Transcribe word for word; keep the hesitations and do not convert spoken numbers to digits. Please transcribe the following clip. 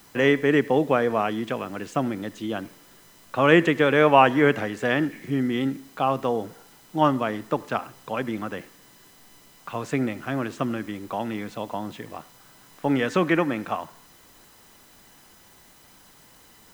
你俾你寶貴嘅話語作為我哋生命嘅指引，求你藉着你嘅話語去提醒、勸勉、教導、安慰、督責、改變我哋。求聖靈喺我哋心裏邊講你要所講嘅說話，奉耶穌基督名求。